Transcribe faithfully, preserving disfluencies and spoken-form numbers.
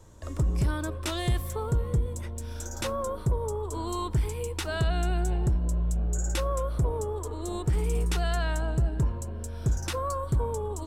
What kind of bullet for ooh, ooh, paper. Ooh, ooh, paper. Ooh, ooh.